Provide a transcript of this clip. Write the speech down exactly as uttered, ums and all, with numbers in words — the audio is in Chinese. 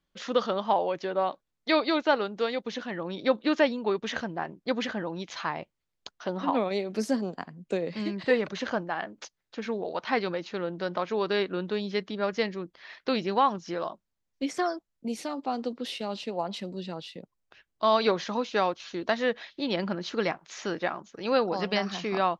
出的很好，我觉得又又在伦敦，又不是很容易，又又在英国，又不是很难，又不是很容易猜，很好。很容易，不是很难，对。嗯，对，也不是很难。就是我，我太久没去伦敦，导致我对伦敦一些地标建筑都已经忘记了。你上你上班都不需要去，完全不需要去。哦、有时候需要去，但是一年可能去个两次这样子，因为我这哦，那边还好。去要